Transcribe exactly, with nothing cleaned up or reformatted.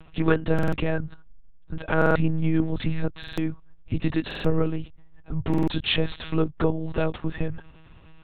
He went there again, and ere he knew what he had to do, he did it thoroughly, and brought a chest full of gold out with him.